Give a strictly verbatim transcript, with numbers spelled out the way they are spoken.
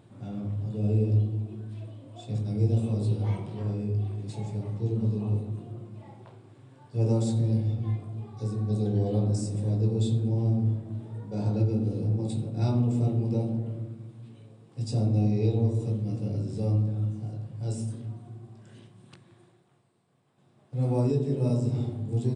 آقای شیخ نوید خواجه، آقای سفیان پور مدیر داشت که از این بزرگواران استفاده باشیم، ما هم بهره ببریم. ما چون امر فرمودن چند دقیقه رو خدمت عزیزان هست. روایتی را از وجود